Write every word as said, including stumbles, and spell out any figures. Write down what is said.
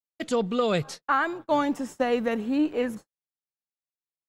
it or blow it? I'm going to say that he is